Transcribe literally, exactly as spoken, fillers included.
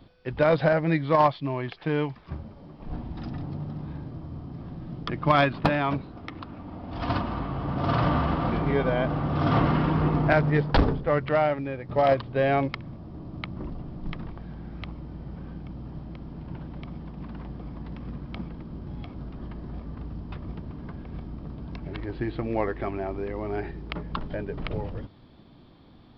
It does have an exhaust noise too. It quiets down. You can hear that. After you start driving it, it quiets down. You can see some water coming out of there when I bend it forward.